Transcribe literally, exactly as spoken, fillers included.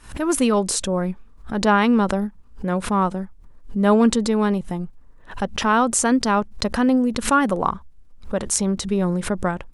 It was the old story. A dying mother, no father, no one to do anything. A child sent out to cunningly defy the law, but it seemed to be only for bread.